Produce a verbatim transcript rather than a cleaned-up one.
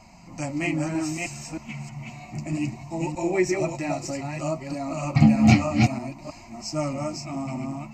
that main and you always go up, down. It's like up, down, up, down, up, down. So that's, uh,